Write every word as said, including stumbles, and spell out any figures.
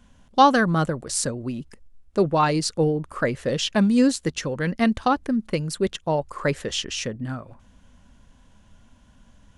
While their mother was so weak, the wise old crayfish amused the children and taught them things which all crayfishes should know.